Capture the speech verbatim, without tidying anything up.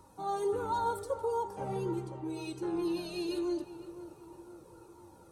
I love to proclaim it redeemed.